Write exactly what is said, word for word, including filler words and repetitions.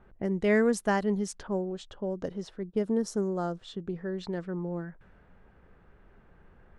and there was that in his tone which told that his forgiveness and love should be hers nevermore.